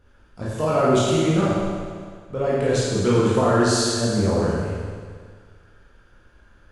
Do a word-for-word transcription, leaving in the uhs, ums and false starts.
I thought I was keeping up, but I guess the village virus had me already.